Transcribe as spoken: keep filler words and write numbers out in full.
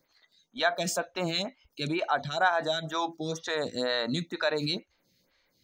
या कह सकते हैं कि भी अठारह हजार जो पोस्ट नियुक्त करेंगे